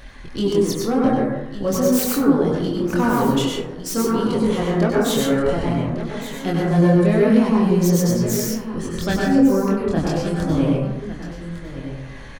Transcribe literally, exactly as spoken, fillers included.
Ethan's brother was in school at Eton College, so Ethan had a double share of petting, and another very happy existence, with plenty of work and plenty of play.